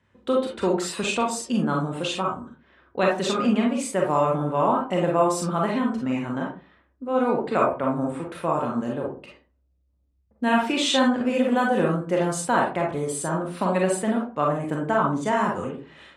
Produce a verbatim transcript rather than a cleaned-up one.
Fotot togs förstås innan hon försvann, och eftersom ingen visste var hon var eller vad som hade hänt med henne var det oklart om hon fortfarande låg. När affischen virvlade runt i den starka brisen fångades den upp av en liten dammdjävul